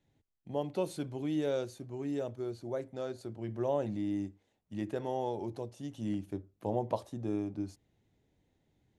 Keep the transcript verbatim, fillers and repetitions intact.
Mais en même temps, ce bruit, euh, ce bruit un peu, ce white noise, ce bruit blanc, il est, il est tellement authentique, il fait vraiment partie de, de